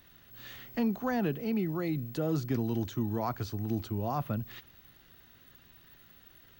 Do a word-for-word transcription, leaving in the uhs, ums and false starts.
And granted, Amy Ray does get a little too raucous a little too often.